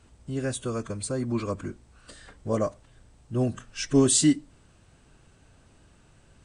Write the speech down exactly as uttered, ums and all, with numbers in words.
il restera comme ça, il ne bougera plus. Voilà. Donc, je peux aussi